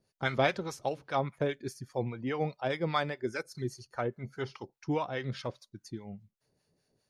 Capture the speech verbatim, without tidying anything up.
Ein weiteres Aufgabenfeld ist die Formulierung allgemeiner Gesetzmäßigkeiten für Struktureigenschaftsbeziehungen.